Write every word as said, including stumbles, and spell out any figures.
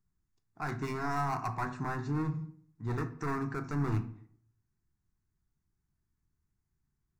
Ah, e tem a, a parte mais de, de eletrônica também.